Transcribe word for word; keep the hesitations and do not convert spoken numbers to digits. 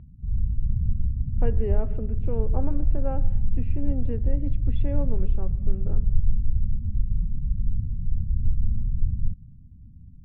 Hadi ya, fındıkçı ol. Ama mesela düşününce de hiç bu şey olmamış aslında.